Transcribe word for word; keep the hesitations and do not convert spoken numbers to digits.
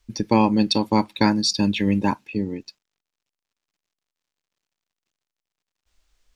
development of Afghanistan during that period.